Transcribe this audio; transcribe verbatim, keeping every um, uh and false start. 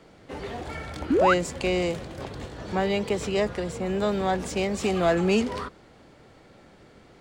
Pues que más bien que siga creciendo, no al cien, sino al mil.